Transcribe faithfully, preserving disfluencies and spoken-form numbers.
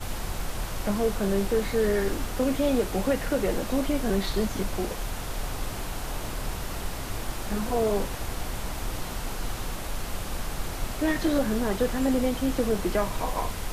然后可能就是冬天也不会特别的，冬天可能十几度。然后，对啊，就是很暖，就他们那边天气会比较好。